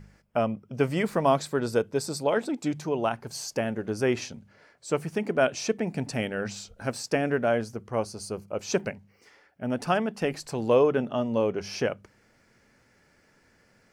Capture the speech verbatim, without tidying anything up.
Um, the view from Oxford is that this is largely due to a lack of standardization. So if you think about shipping containers, have standardized the process of, of shipping. And the time it takes to load and unload a ship